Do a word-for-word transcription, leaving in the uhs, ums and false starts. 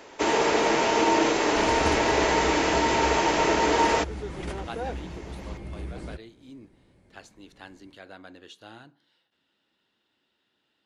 مقدمه‌ای که استاد پایور برای این تصنیف تنظیم کردن و نوشتن